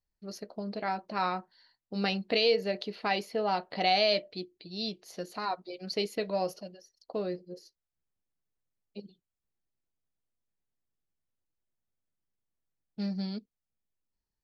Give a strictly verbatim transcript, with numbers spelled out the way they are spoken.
Você contratar uma empresa que faz, sei lá, crepe, pizza, sabe? Não sei se você gosta dessas coisas. Uhum.